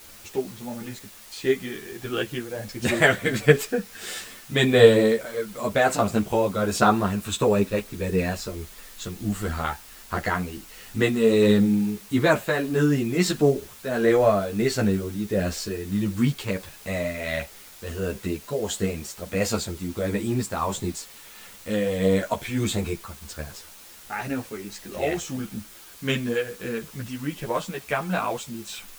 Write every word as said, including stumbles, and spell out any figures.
stolen, så må man lige skal tjekke, det ved jeg ikke helt, hvad det er, han skal tjekke. Men, øh, og Bertramsen prøver at gøre det samme, og han forstår ikke rigtigt, hvad det er, som, som Uffe har, har gang i. Men øh, i hvert fald nede i Nissebo, der laver nisserne jo lige deres øh, lille recap af, hvad hedder det, gårdsdagens strabasser, som de jo gør i hver eneste afsnit. Øh, og Pyrus, han kan ikke koncentrere sig. Nej, han er jo forelsket ja. og sulten. Men, øh, øh, men de recap også sådan et gamle afsnit,